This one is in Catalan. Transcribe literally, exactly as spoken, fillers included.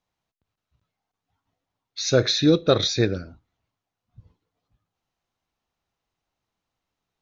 Secció tercera.